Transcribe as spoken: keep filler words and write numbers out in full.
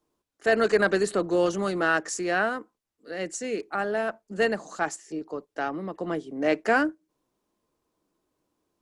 Φέρνω και ένα παιδί στον κόσμο, είμαι άξια, έτσι, αλλά δεν έχω χάσει τη θηλυκότητά μου, είμαι ακόμα γυναίκα.